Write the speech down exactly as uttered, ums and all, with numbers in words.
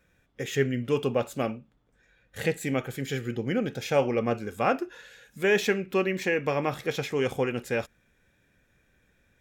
שהם לימדו אותו בעצמם. חצי מהקלפים שיש בדומיניון, את השאר הוא למד לבד, ושהם טוענים שברמה הכי קשה שלו הוא יכול לנצח.